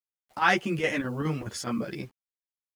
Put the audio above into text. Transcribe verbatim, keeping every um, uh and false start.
I can get in a room with somebody